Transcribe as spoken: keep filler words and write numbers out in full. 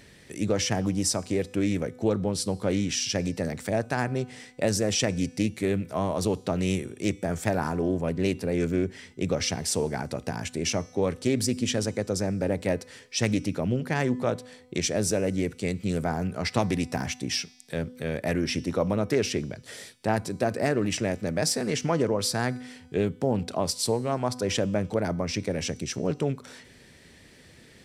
igazságügyi szakértői vagy korbonsnokai is segítenek feltárni, ezzel segítik az ottani éppen felálló vagy létrejövő igazságszolgáltatást. És akkor képzik is ezeket az embereket, segítik a munkájukat, és ezzel egyébként nyilván a stabilitást is erősítik abban a térségben. Tehát, tehát erről is lehetne beszélni, és Magyarország pont azt szorgalmazta, és ebben korábban sikeresek is voltunk,